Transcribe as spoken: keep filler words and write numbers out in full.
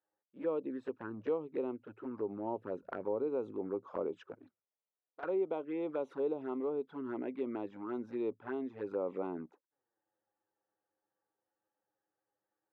یا دویست و پنجاه گرم توتون رو معاف از عوارض از گمرک خارج کنید. برای بقیه وسایل همراهتون هم اگه مجموعاً زیر پنج هزار رند